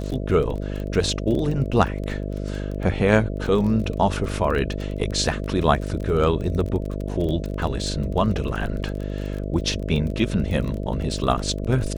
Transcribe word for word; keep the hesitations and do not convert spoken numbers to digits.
beautiful girl, dressed all in black, her hair combed off her forehead exactly like the girl in the book called Alice in Wonderland, which had been given him on his last birthday.